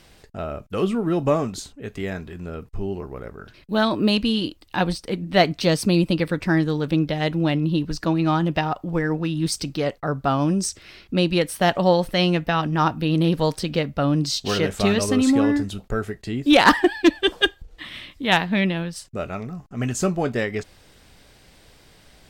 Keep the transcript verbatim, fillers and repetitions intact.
Uh, those were real bones at the end in the pool or whatever. Well, maybe I was, that just made me think of Return of the Living Dead when he was going on about where we used to get our bones. Maybe it's that whole thing about not being able to get bones where shipped to us anymore. Where they find all those skeletons with perfect teeth? Yeah. Yeah, who knows? But I don't know. I mean, at some point there, I guess